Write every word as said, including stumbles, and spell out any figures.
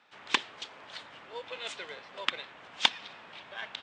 Open up the wrist. Open it. Back.